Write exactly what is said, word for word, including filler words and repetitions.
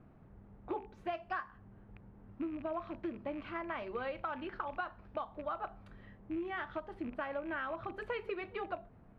คุบเซ็กอะมึงรู้ป่ะว่าเขาตื่นเต้นแค่ไหนเว้ยตอนที่เขาแบบบอกกูว่าแบบเนี่ยเขาตัดสินใจแล้วนะว่าเขาจะใช้ชีวิตอยู่กับ